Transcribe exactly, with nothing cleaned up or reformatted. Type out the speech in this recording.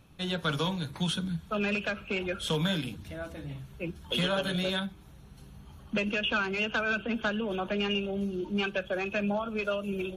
Ella, perdón, excúseme. Someli Castillo. Someli. ¿Qué edad tenía? Sí. ¿Qué edad tenía? veintiocho años. Ella estaba en salud, no tenía ningún ni antecedente mórbido ni ningún